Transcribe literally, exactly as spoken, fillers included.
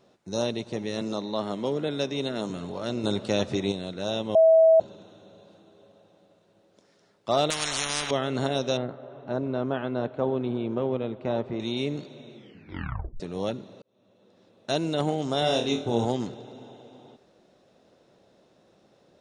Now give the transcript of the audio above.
ذلك بأن الله مولى الذين آمنوا وأن الكافرين لا مولى. قال والجواب عن هذا أن معنى كونه مولى الكافرين الأول أنه مالكهم